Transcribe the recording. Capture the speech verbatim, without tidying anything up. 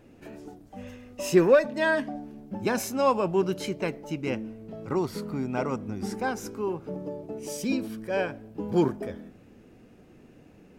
Сегодня я снова буду читать тебе русскую народную сказку «Сивка-бурка».